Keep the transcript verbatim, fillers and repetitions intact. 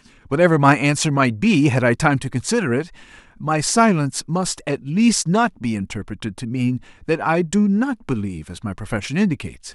Whatever my answer might be, had I time to consider it, my silence must at least not be interpreted to mean that I do not believe as my profession indicates.